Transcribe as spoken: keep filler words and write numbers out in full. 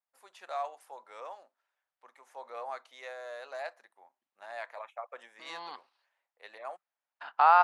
fui tirar o fogão, porque o fogão aqui é elétrico, né? Aquela chapa de vidro. Hum. Ele é um... Ah,